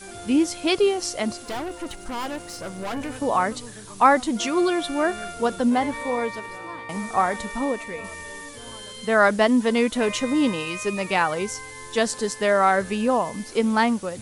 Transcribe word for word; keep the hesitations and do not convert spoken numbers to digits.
These hideous and delicate products of wonderful art are to jewelers' work what the metaphors of slang are to poetry. There are Benvenuto Cellinis in the galleys, just as there are Villons in language.